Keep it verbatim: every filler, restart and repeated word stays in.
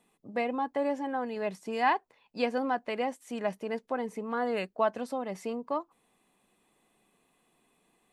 ver materias en la universidad y esas materias, si las tienes por encima de cuatro sobre cinco,